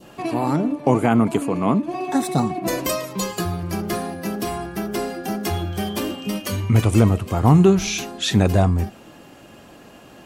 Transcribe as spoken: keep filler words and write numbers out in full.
Χορν. Οργάνων και φωνών. Αυτό. Με το βλέμμα του παρόντος συναντάμε